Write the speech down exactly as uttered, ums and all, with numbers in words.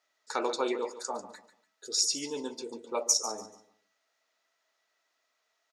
Carlotta jedoch krank, Christine nimmt ihren Platz ein.